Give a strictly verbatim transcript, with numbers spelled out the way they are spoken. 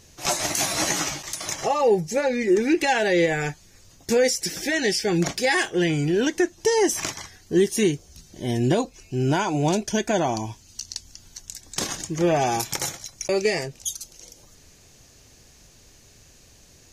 Oh, very, we got a uh, place to finish from Gatling. Look at this. Let's see. And nope, not one click at all. Bruh. Again.